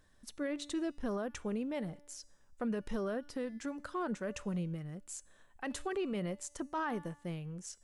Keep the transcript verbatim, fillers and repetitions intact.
Bridge to the pillar twenty minutes, from the pillar to Drumcondra twenty minutes, and twenty minutes to buy the things.